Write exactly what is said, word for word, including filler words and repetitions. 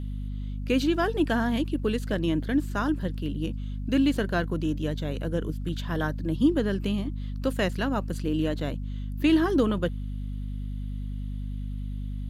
केजरीवाल ने कहा है कि पुलिस का नियंत्रण साल भर के लिए दिल्ली सरकार को दे दिया जाए। अगर उस बीच हालात नहीं बदलते हैं तो फैसला वापस ले लिया जाए। फिलहाल दोनों बच्चे